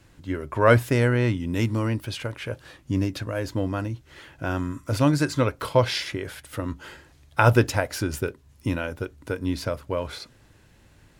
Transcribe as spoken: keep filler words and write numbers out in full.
you're a growth area, you need more infrastructure, you need to raise more money. Um, as long as it's not a cost shift from other taxes that, you know, that, that New South Wales